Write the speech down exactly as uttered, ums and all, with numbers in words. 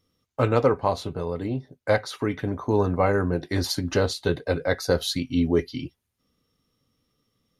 Another possibility, X-freakin' cool environment is suggested at X F C E Wiki.